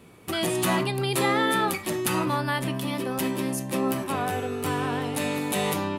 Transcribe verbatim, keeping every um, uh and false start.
It's dragging me down. Come on, light the candle in this boy.